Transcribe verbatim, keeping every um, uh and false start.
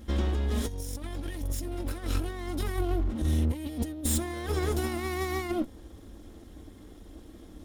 Sabrettim, kahroldum, eridim, soğudum.